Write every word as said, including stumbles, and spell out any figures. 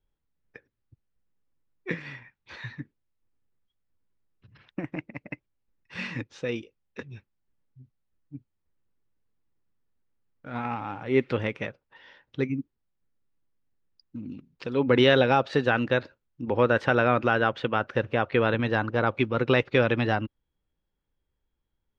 सही है। हाँ ये तो है खैर। लेकिन हम्म, चलो बढ़िया लगा आपसे जानकर। बहुत अच्छा लगा मतलब आज आपसे बात करके, आपके बारे में जानकर, आपकी वर्क लाइफ के बारे में जान।